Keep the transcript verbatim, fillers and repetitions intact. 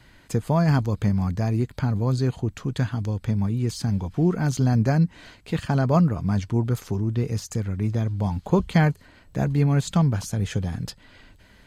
ارتفاع هواپیما در یک پرواز خطوط هواپیمایی سنگاپور از لندن که خلبان را مجبور به فرود اضطراری در بانکوک کرد، در بیمارستان بستری شدند.